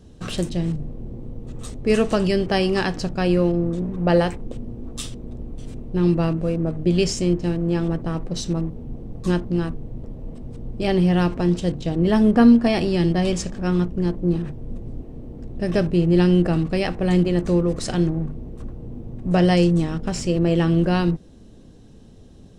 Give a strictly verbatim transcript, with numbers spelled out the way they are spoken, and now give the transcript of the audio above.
siya dyan. Pero pag yung tainga at saka yung balat ng baboy, mabilis niyang matapos mag-ngat-ngat. Yan, hirapan siya dyan. Nilanggam kaya iyan dahil sa kakangat-ngat niya. Kagabi, nilanggam. Kaya pala hindi natulog sa ano, balay niya kasi may langgam.